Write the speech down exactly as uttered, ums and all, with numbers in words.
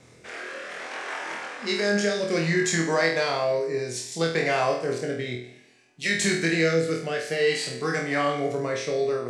Evangelical YouTube right now is flipping out. There's going to be YouTube videos with my face and Brigham Young over my shoulder.